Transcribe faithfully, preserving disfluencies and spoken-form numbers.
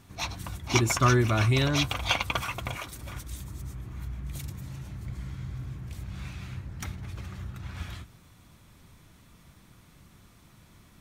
get it started by hand.